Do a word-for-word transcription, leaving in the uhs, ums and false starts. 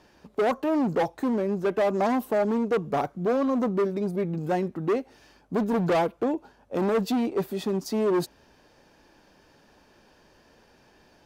important documents that are now forming the backbone of the buildings we design today with regard to energy efficiency.